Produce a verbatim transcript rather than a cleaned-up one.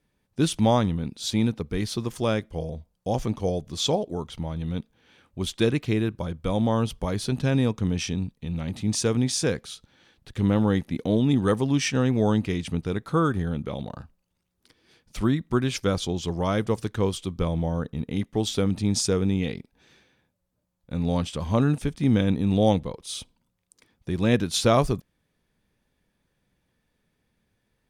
This monument, seen at the base of the flagpole, often called the Salt Works Monument, was dedicated by Belmar's Bicentennial Commission in nineteen seventy-six to commemorate the only Revolutionary War engagement that occurred here in Belmar. Three British vessels arrived off the coast of Belmar in April seventeen seventy-eight and launched one hundred fifty men in longboats. They landed south of